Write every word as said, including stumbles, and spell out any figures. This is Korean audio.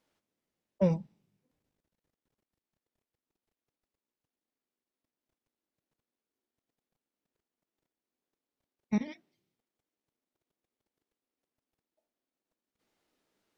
어. 응?